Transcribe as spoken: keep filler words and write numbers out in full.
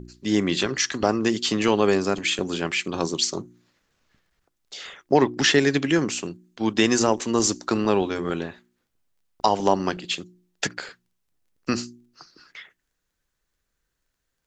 diyemeyeceğim. Çünkü ben de ikinci ona benzer bir şey alacağım şimdi hazırsan. Moruk bu şeyleri biliyor musun? Bu deniz altında zıpkınlar oluyor böyle. Avlanmak için. Tık. Hı.